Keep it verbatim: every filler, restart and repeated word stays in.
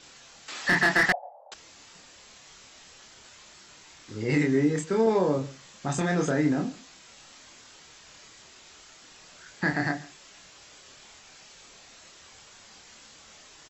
Eh, estuvo más o menos ahí, ¿no?